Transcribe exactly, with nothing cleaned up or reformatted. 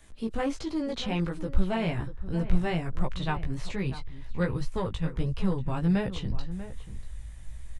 He placed it in the chamber of the purveyor, and the purveyor propped it up in the street, where it was thought to have been killed by the merchant.